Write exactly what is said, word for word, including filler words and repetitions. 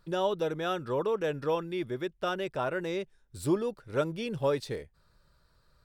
મહિનાઓ દરમિયાન રોડોડેન્ડ્રોનની વિવિધતાને કારણે ઝુલુક રંગીન હોય છે.